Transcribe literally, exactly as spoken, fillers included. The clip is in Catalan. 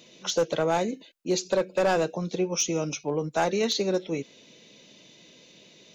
llocs de treball i es tractarà de contribucions voluntàries i gratuïtes.